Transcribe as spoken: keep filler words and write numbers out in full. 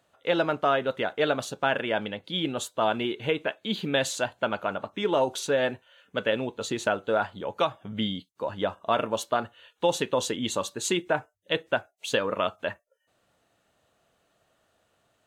elämäntaidot ja elämässä pärjääminen kiinnostaa, niin heitä ihmeessä tämä kanava tilaukseen. Mä teen uutta sisältöä joka viikko ja arvostan tosi tosi isosti sitä, että seuraatte.